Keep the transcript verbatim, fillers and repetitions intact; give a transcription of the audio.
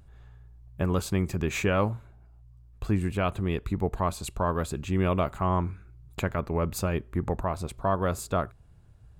and listening to this show, please reach out to me at peopleprocessprogress at gmail dot com. Check out the website, people process progress dot com.